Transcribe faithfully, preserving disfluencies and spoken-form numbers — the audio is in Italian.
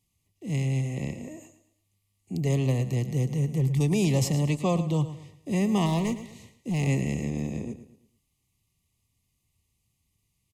eh, del, de, de, de, del duemila, se non ricordo eh, male, eh,